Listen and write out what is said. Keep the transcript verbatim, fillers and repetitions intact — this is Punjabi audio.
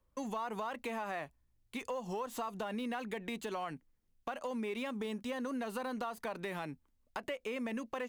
ਮੈਨੂੰ ਵਾਰ-ਵਾਰ ਕਿਹਾ ਹੈ ਕਿ ਉਹ ਹੋਰ ਸਾਵਧਾਨੀ ਨਾਲ ਗੱਡੀ ਚਲਾਉਣ, ਪਰ ਉਹ ਮੇਰੀਆਂ ਬੇਨਤੀਆਂ ਨੂੰ ਨਜ਼ਰਅੰਦਾਜ਼ ਕਰਦੇ ਹਨ ਅਤੇ ਇਹ ਮੈਨੂੰ ਪਰੇਸ਼ਾਨ